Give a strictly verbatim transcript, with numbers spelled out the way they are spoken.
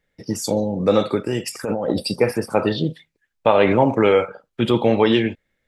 Ils sont d'un autre côté extrêmement efficaces et stratégiques. Par exemple, euh, plutôt qu'envoyer